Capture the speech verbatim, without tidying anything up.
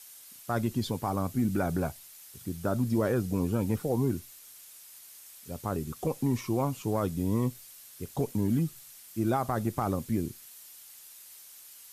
Pas de question parlant pile blabla. Parce que Dadou D Y S gonjan gen formule. Il a parlé de contenu show, show a gagné et contenu li et là pas de parlant pile.